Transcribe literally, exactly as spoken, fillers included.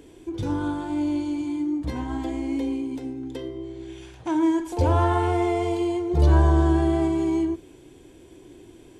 Time, time, and it's time.